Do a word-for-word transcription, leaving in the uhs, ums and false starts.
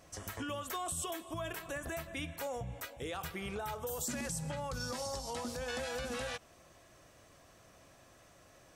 Los dos son fuertes de pico y afilados espolones.